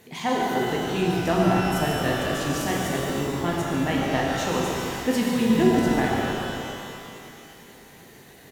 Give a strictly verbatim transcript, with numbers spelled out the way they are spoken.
Helpful that you've done that so that, as you say, so that your clients can make that choice. Because if we look at a bank